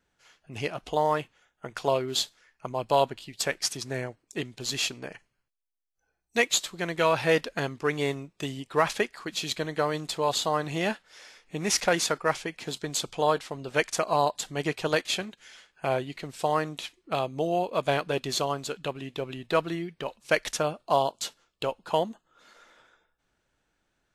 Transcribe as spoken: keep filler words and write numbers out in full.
and hit apply and close, and my barbecue text is now in position there. Next, we're going to go ahead and bring in the graphic, which is going to go into our sign here. In this case, our graphic has been supplied from the Vector Art Mega Collection. Uh, you can find uh, more about their designs at w w w dot vector art dot com.